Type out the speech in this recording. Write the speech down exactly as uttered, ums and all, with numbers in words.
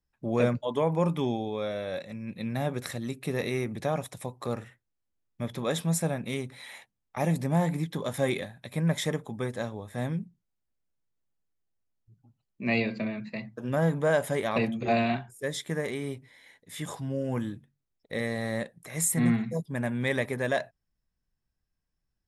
وموضوع برضو آه، إن إنها بتخليك كده إيه، بتعرف تفكر. ما بتبقاش مثلا إيه، عارف دماغك دي بتبقى فايقة أكنك شارب كوباية قهوة، فاهم؟ ايوه تمام فاهم. دماغك بقى فايقة على طيب طول، آه، متحسهاش كده إيه، في خمول. أه تحس إن أنت مم. دماغك منملة كده، لأ.